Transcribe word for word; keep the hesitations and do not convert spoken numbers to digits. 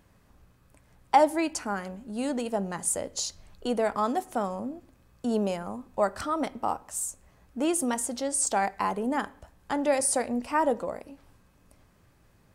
Every time you leave a message, either on the phone, email, or comment box, these messages start adding up under a certain category.